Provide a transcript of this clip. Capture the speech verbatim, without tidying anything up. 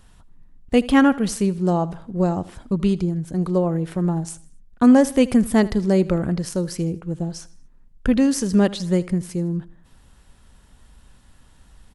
They cannot receive love, wealth, obedience, and glory from us, unless they consent to labor and associate with us, produce as much as they consume,